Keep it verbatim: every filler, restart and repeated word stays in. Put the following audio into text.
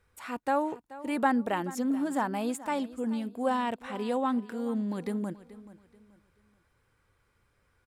छातआव रेबान ब्रान्डजों होजानाय स्टाइलफोरनि गुवार फारियाव आं गोमोदोंमोन।